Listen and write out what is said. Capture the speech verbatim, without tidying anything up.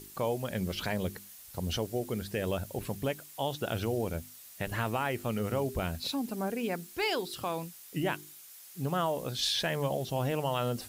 komen. En waarschijnlijk, ik kan me zo voor kunnen stellen, op zo'n plek als de Azoren. Het Hawaii van Europa. Santa Maria, beeldschoon. Ja, normaal zijn we ons al helemaal aan het